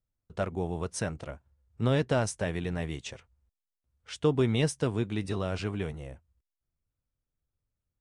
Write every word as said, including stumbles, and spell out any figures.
торгового центра, но это оставили на вечер, чтобы место выглядело оживленнее.